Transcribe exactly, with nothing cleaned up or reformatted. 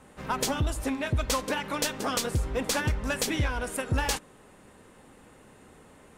I promise to never go back on that promise. In fact, let's be honest, at last